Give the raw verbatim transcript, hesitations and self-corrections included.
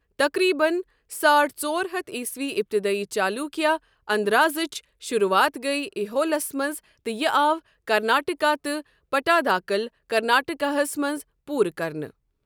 تقریباً ساڑ ژور ہتھ عیسوی ابتدٲئی چالوکیہ اندرازٕچ شروعات گٔیۍ ایہولس منٛز تہٕ یہِ آو کرناٹکا تہٕ پٹاداکل، کرناٹکاہَس منٛز پوٗرٕ کرنہٕ۔